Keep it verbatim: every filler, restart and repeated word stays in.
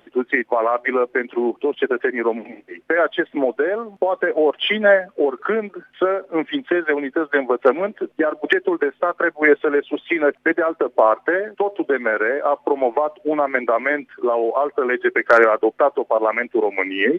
Constituției valabilă pentru toți cetățenii României. Pe acest model poate oricine, oricând, să înființeze unități de învățământ, iar bugetul de stat trebuie să le susțină. Pe de altă parte, tot U D M R a promovat un amendament la o altă lege pe care a adoptat-o Parlamentul României,